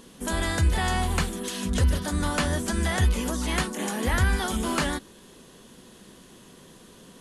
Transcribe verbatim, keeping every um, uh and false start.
Yo tratando de defenderte, sigo siempre hablando pura.